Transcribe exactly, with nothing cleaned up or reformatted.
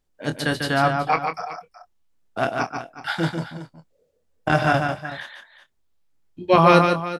अच्छा अच्छा आप अ- अ- अ- बहुत